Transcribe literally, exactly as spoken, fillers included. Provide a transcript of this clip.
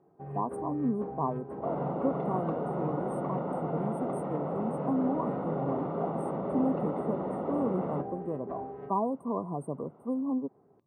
That's why you need Viator. Book guided tours, activities, excursions, and more in one place to make your trip truly unforgettable. Viator has over three hundred